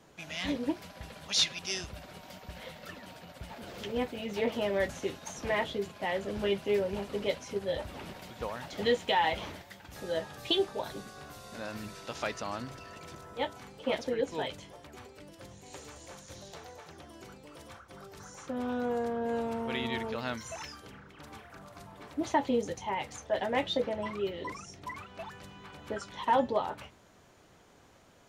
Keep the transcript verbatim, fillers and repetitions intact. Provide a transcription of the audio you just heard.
Hey man, what should we do? You have to use your hammer to smash these guys and wade through, and you have to get to the, the door. To this guy, to the pink one. And then the fight's on. Yep, can't play this cool. fight. So. What do you do to kill him? I just have to use attacks, but I'm actually gonna use this tile block